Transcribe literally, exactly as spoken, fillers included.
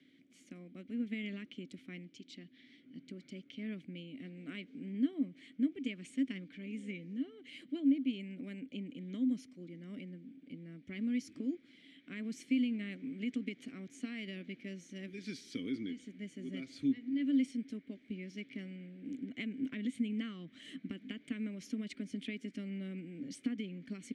So, but we were very lucky to find a teacher uh, to take care of me. And I, no, nobody ever said I'm crazy. No, well, maybe in when in, in normal school, you know, in a, in a primary school, I was feeling a little bit outsider because uh, this is so, isn't it? This is, this is it. Who... I've never listened to pop music, and, and I'm listening now. But that time I was so much concentrated on um, studying classical